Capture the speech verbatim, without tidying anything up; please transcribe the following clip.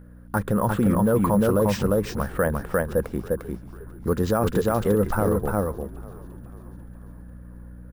I can offer, I can you, offer no you consolation, no consolation, my friend, my friend, said he, said he. Your disaster, Your disaster is irreparable. irreparable.